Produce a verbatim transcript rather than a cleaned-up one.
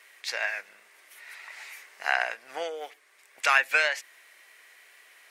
um, uh, more diverse